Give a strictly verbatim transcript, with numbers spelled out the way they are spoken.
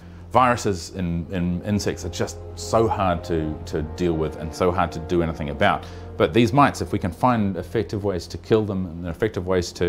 Viruses in, in insects are just so hard to, to deal with and so hard to do anything about. But these mites, if we can find effective ways to kill them and effective ways to